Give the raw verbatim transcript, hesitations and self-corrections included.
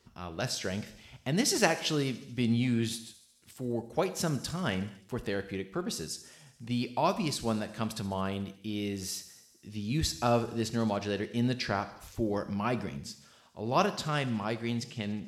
uh, less strength. And this has actually been used for quite some time for therapeutic purposes. The obvious one that comes to mind is the use of this neuromodulator in the trap for migraines. A lot of time migraines can